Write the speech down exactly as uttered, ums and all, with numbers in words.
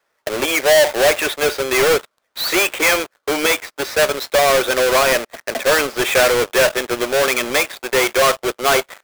and leave off righteousness in the earth. Seek him who makes the seven stars in Orion, and turns the shadow of death into the morning, and makes the day dark with night,